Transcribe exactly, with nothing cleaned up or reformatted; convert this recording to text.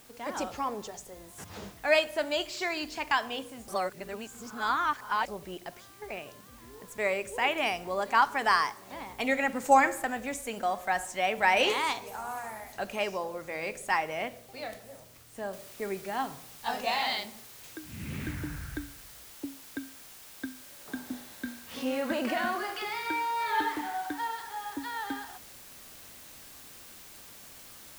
Pretty prom dresses. All right, so make sure you check out Macy's blog. The week will be appearing. It's very exciting. We'll look out for that. Yeah. And you're going to perform some of your single for us today, right? Yes. We are. Okay, well, we're very excited. We are too. So here we go. Again. Here we go again.